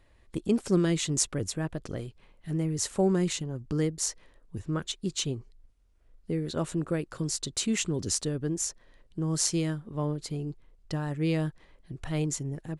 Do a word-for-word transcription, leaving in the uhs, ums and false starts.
The inflammation spreads rapidly, and there is formation of blebs with much itching. There is often great constitutional disturbance, nausea, vomiting, diarrhea, and pains in the abdomen.